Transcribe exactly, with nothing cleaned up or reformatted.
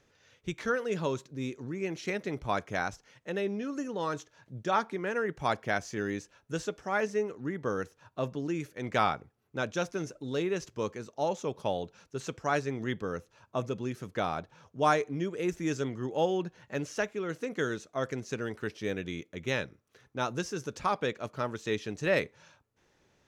He currently hosts the Re-Enchanting podcast and a newly launched documentary podcast series, The Surprising Rebirth of Belief in God. Now, Justin's latest book is also called The Surprising Rebirth of the Belief of God, Why New Atheism Grew Old and Secular Thinkers Are Considering Christianity Again. Now, this is the topic of conversation today.